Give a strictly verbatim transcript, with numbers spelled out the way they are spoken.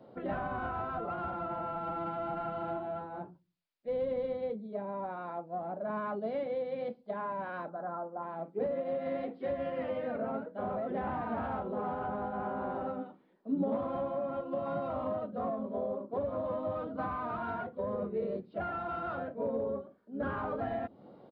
Явора листя брала, печі розставляла, молодому козаку чарку налила.